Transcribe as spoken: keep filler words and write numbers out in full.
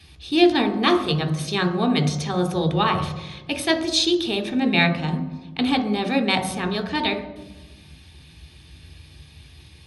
He had learned nothing of this young woman to tell his old wife, except that she came from America and had never met Samuel Cutter.